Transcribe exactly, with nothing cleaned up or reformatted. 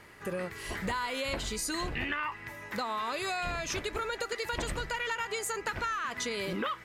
Dai, esci su. No. Dai, esci, ti prometto che ti faccio ascoltare la radio in santa pace. No.